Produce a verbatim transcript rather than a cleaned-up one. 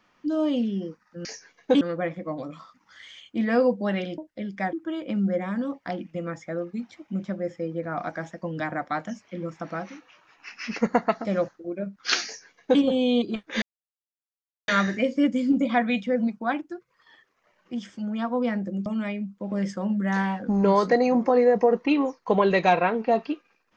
y no me parece cómodo. Y luego por el, el siempre en verano hay demasiados bichos. Muchas veces he llegado a casa con garrapatas en los zapatos. Te lo juro. Y, y me apetece dejar bichos en mi cuarto. Y fue muy agobiante. No hay un poco de sombra. ¿No tenéis un polideportivo como el de Carranque aquí?